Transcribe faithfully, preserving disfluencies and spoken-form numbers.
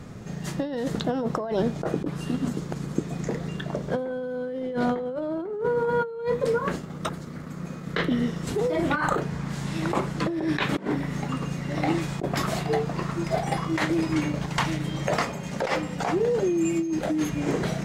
Mm, I'm recording. uh, uh,